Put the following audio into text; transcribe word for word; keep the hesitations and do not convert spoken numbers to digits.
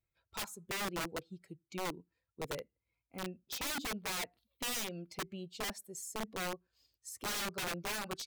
possibility of what he could do with it. And changing that theme to be just this simple scale going down, which